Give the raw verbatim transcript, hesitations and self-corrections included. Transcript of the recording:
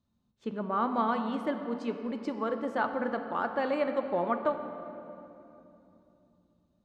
எங்கள் மாமா ஈசல் பூச்சியை பிடிச்சி வறுத்து சாப்பிட்றத பார்த்தாலே எனக்கு கொமட்டும்.